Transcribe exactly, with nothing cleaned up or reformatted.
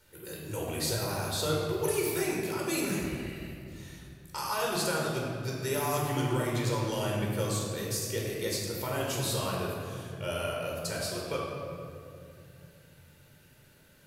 normally sell a house. So, but what do you think? I mean, I understand that the, the, the argument rages online because it's, it gets to the financial side of, uh, of Tesla, but